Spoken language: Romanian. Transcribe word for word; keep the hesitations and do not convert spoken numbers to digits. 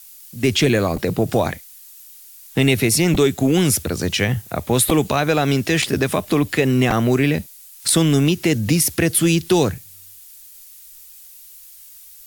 de celelalte popoare. În Efeseni doi cu unsprezece, apostolul Pavel amintește de faptul că neamurile sunt numite disprețuitori.